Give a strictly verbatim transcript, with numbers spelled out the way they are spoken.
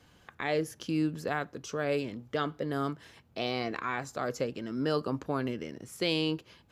ice cubes out the tray and dumping them. And I start taking the milk and pouring it in the sink.